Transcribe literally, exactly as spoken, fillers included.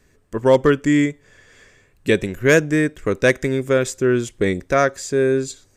property, getting credit, protecting investors, paying taxes,